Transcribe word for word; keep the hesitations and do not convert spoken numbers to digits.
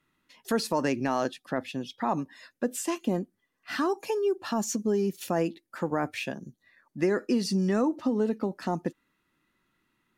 First of all, they acknowledge corruption is a problem. But second, how can you possibly fight corruption? There is no political competition